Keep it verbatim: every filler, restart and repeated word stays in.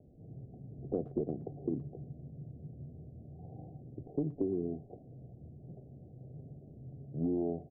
Let's get into the truth. The truth is, you